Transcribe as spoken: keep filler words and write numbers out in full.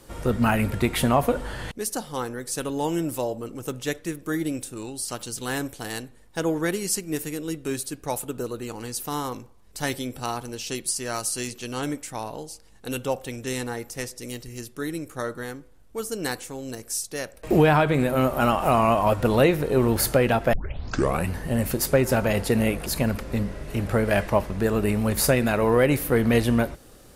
the mating prediction of it. Mister Heinrich said a long involvement with objective breeding tools such as LambPlan had already significantly boosted profitability on his farm. Taking part in the sheep C R C's genomic trials and adopting D N A testing into his breeding program was the natural next step. We're hoping that, and I, I believe it will speed up our growing, and if it speeds up our genetic, it's going to improve our profitability, and we've seen that already through measurement.